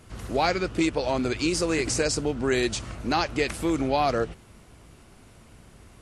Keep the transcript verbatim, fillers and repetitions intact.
Why do the people on the easily accessible bridge not get food and water?